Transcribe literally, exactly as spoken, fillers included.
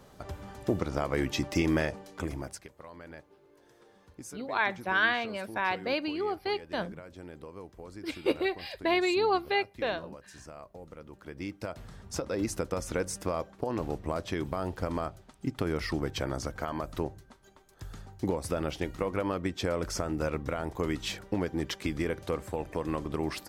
ubrzavajući time klimatske promjene. You are dying inside. Baby, you a victim. Baby, you a victim. Za obradu kredita, sada ista ta sredstva ponovo plaćaju bankama i to još uvećana za kamatu. Gost današnjeg programa bit će Aleksandar Branković, umjetnički direktor folklornog društva